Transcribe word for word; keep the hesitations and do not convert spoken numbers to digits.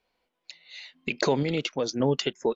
The community was noted for